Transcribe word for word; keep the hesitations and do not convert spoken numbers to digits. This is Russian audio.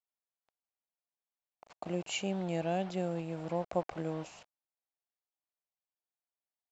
включи мне радио европа плюс